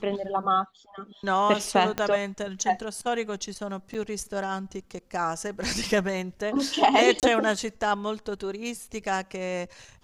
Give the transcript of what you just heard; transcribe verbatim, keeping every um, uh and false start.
prendere la macchina. No, Perfetto. assolutamente. Nel centro storico ci sono più ristoranti che case praticamente, e c'è Ok. una città molto turistica che